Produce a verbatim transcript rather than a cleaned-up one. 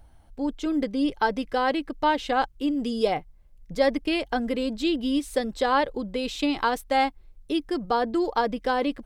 भुझुंड दी आधिकारिक भाशा हिंदी ऐ, जद् के अंग्रेजी गी संचार उद्देश्यें आस्तै इक बाद्धू आधिकारिक